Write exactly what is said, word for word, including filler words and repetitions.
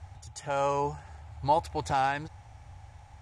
to tow multiple times.